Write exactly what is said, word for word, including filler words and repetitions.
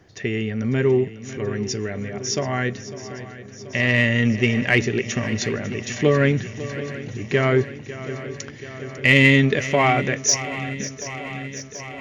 Te in the middle, fluorines around the outside, and then eight electrons around each fluorine. There you go. And a fire that's